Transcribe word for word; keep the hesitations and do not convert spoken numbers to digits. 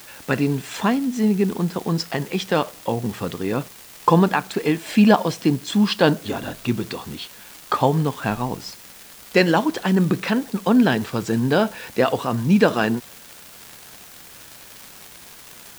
Bei den Feinsinnigen unter uns ein echter Augenverdreher, kommen aktuell viele aus dem Zustand, ja, das gibt es doch nicht, kaum noch heraus. Denn laut einem bekannten Online-Versender, der auch am Niederrhein